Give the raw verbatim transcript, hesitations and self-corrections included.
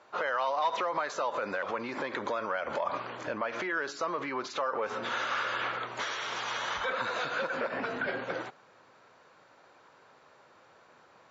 Fair. I'll, I'll throw myself in there when you think of Glenn Radebaugh. And my fear is some of you would start with...